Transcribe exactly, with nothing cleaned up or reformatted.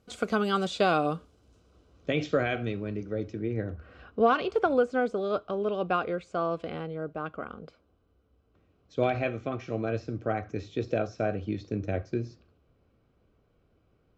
for coming on the show. Thanks for having me, Wendy. Great to be here. Why don't you tell the listeners a little, a little about yourself and your background? So I have a functional medicine practice just outside of Houston, Texas.